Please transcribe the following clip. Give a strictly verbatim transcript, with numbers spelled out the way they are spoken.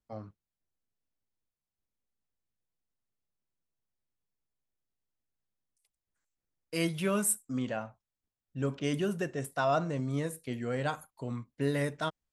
Ah, ellos, mira, lo que ellos detestaban de mí es que yo era completamente